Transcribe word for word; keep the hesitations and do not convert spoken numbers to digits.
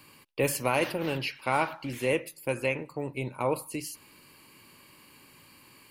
Des Weiteren entsprach die Selbstversenkung in Aussichtslosigkeit